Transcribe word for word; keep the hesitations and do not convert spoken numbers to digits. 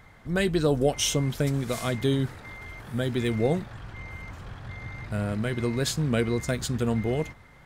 maybe they'll watch something that I do. Maybe they won't. Uh, maybe they'll listen. Maybe they'll take something on board.